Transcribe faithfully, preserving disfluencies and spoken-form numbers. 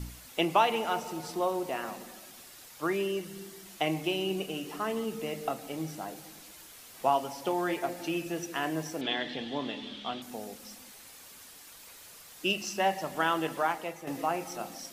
inviting us to slow down, breathe, and gain a tiny bit of insight while the story of Jesus and the Samaritan woman unfolds. Each set of rounded brackets invites us